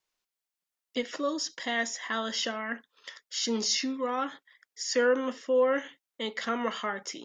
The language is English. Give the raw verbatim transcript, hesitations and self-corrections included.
It flows past Halashar, Chinsurah, Serampore and Kamarhati.